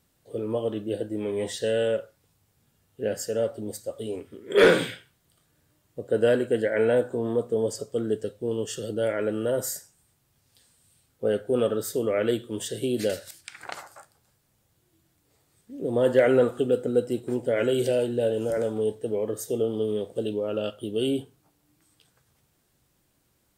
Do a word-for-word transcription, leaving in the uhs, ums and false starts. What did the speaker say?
والمغرب يهدي من يشاء إلى صراط مستقيم. وكذلك جعلناكم أمة وسطا لتكونوا شهداء على الناس ويكون الرسول عليكم شهيدا وما جعلنا القبلة التي كنت عليها إلا لنعلم من يتبع الرسول من ينقلب على عقبيه